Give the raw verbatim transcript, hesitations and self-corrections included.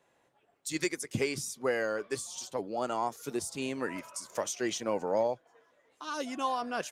Do you think it's a case where this is just a one-off for this team, or it's frustration overall? Uh, you know, I'm not